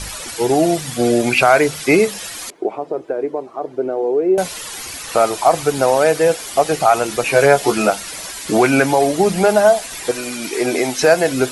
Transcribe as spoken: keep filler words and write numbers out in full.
حروب ومش عارف ايه، وحصل تقريبا حرب نووية، فالحرب النووية ديت قضت على البشرية كلها، واللي موجود منها ال... الإنسان اللي